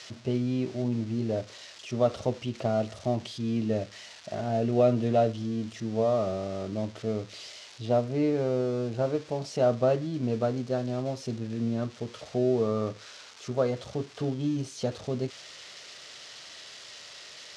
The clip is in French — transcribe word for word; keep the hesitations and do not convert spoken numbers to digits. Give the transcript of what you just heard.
pays ou une ville, tu vois, tropicale, tranquille, euh, loin de la ville, tu vois. euh, donc, euh, j'avais euh, j'avais pensé à Bali, mais Bali dernièrement, c'est devenu un peu trop, euh, tu vois, il y a trop de touristes, il y a trop d'ex-